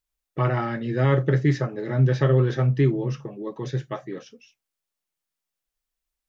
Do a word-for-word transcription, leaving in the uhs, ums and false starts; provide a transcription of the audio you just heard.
Para anidar precisan de grandes árboles antiguos con huecos espaciosos.